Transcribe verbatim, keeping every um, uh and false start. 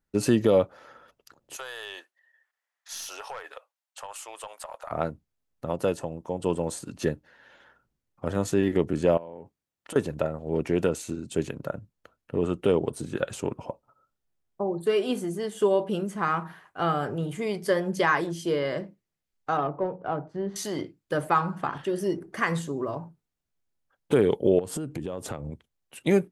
这是一个最实惠的，从书中找答案，然后再从工作中实践，好像是一个比较最简单，我觉得是最简单，如果是对我自己来说的话。哦，所以意思是说，平常呃，你去增加一些呃工呃知识的方法，就是看书咯。对，我是比较常，因为